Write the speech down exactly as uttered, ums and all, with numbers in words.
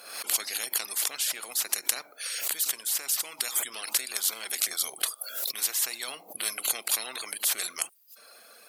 progrès quand nous franchirons cette étape, puisque nous cesserons d'argumenter les uns avec les autres. Nous essayons de nous comprendre mutuellement.